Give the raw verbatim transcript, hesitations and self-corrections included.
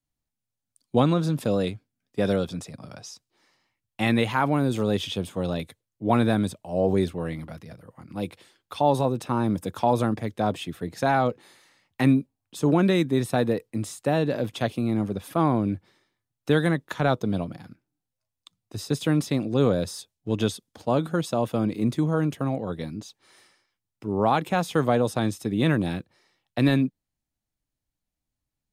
One lives in Philly, the other lives in Saint Louis. And they have one of those relationships where, like, one of them is always worrying about the other one. Like, calls all the time. If the calls aren't picked up, she freaks out. And so one day they decide that instead of checking in over the phone, they're going to cut out the middleman. The sister in Saint Louis will just plug her cell phone into her internal organs, broadcast her vital signs to the internet, and then